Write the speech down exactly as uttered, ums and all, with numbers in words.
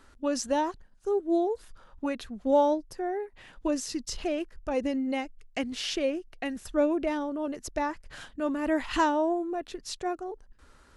Was that the wolf which Walter was to take by the neck and shake and throw down on its back, no matter how much it struggled?